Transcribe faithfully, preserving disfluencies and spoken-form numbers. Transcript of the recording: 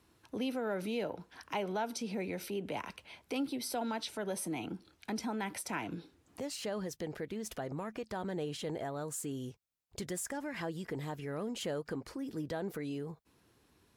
Leave a review. I love to hear your feedback. Thank you so much for listening. Until next time. This show has been produced by Market Domination, L L C. To discover how you can have your own show completely done for you,